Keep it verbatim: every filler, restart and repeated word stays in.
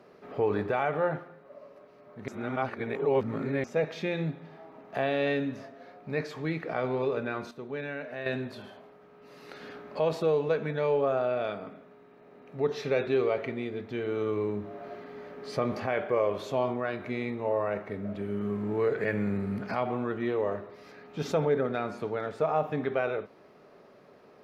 Holy Diver. In the next section, and next week I will announce the winner. And also let me know uh, what should I do. I can either do some type of song ranking, or I can do an album review, or just some way to announce the winner. So I'll think about it.